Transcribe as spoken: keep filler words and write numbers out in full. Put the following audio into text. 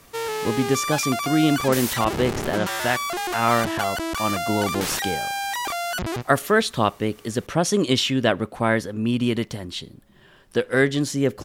We'll be discussing three important topics that affect our health on a global scale. Our first topic is a pressing issue that requires immediate attention: the urgency of